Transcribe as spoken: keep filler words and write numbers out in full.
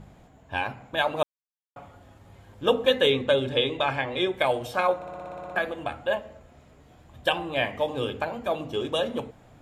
Hả? Mấy ông ơi, lúc cái tiền từ thiện bà Hằng yêu cầu sau khai minh bạch đó, trăm ngàn con người tấn công chửi bới nhục